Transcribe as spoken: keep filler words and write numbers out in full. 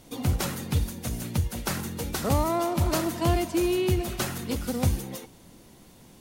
Картина и кровь